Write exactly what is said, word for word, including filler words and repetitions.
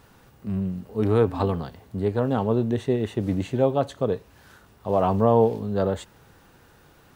ওইভাবে ভালো নয়, যে কারণে আমাদের দেশে এসে বিদেশিরাও কাজ করে, আবার আমরাও যারা